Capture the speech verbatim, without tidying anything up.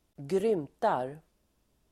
grymtar